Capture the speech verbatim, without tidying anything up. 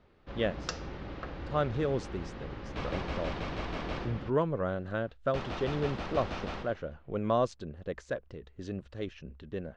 Yes, time heals these things, Drake thought, and Romoran had felt a genuine flush of pleasure when Marsden had accepted his invitation to dinner.